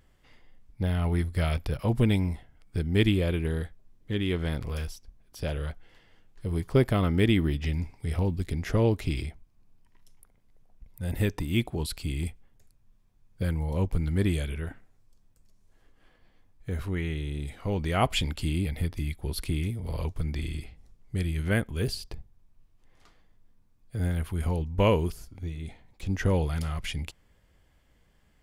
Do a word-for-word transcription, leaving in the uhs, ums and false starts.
Now we've got uh, opening the MIDI editor, MIDI event list, et cetera. If we click on a MIDI region, we hold the control key, then hit the equals key, then we'll open the MIDI editor. If we hold the option key and hit the equals key, we'll open the MIDI event list. And then if we hold both, the control and option key,